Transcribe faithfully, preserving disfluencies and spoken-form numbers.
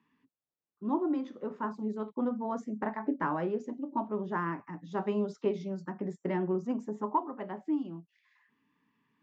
Normalmente eu faço um risoto quando eu vou, assim, pra capital, aí eu sempre compro já já vem os queijinhos naqueles triângulozinhos, você só compra um pedacinho.